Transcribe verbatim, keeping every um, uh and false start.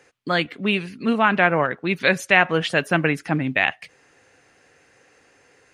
Like, we've move on dot org. We've established that somebody's coming back.